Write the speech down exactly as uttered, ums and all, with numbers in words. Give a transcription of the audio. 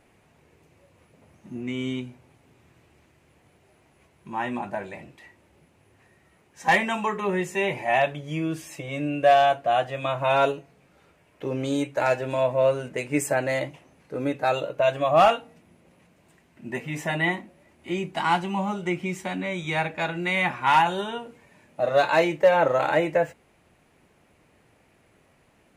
नी माई मादारलैंड। चारि नम्बरটো হৈছে have you seen the Taj Mahal. तुमी ताजमहल देखिसाने? तुमी ताजमहल देखिसाने? এই ताजमहल देखिसाने ইয়ার কারণে হাল রাআইতা রাআইতা